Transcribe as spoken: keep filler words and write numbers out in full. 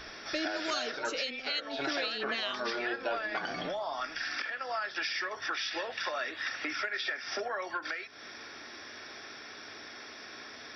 been wiped in N three now. Juan penalized a stroke for slow play. He finished at four over mate.